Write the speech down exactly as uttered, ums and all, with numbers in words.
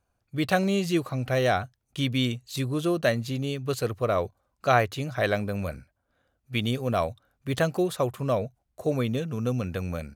बिथांनि जिउखांथाया गिबि जिगुजौ दाइनजि नि बोसोरफोराव गाहायथिं हायलांदोंमोन, बिनि उनाव बिथांखौ सावथुनाव खमैनो नुनो मोनदोंमोन।